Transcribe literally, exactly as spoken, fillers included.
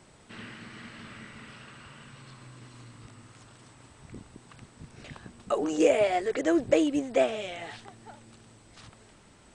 Oh yeah, look at those babies there.